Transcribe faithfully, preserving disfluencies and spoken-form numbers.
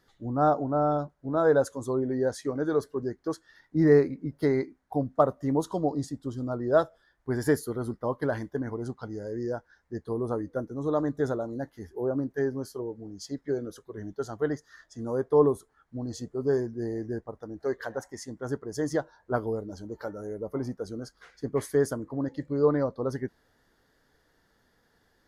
una, una, una de las consolidaciones de los proyectos y, de, y que compartimos como institucionalidad, pues es esto, el resultado que la gente mejore su calidad de vida de todos los habitantes, no solamente de Salamina, que obviamente es nuestro municipio, de nuestro corregimiento de San Félix, sino de todos los municipios de, de, del departamento de Caldas, que siempre hace presencia la gobernación de Caldas. De verdad, felicitaciones siempre a ustedes, también como un equipo idóneo, a toda la secretaría.